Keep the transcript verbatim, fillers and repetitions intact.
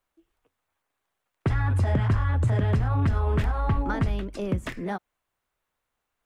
I to the I to the no, no, no. My name is No.